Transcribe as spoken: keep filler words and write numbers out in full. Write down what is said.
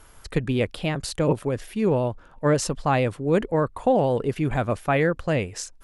It could be a camp stove with fuel, or a supply of wood or coal if you have a fireplace.